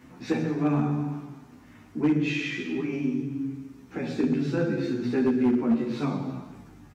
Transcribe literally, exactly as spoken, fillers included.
Zechariah, which we pressed into service instead of the appointed psalm.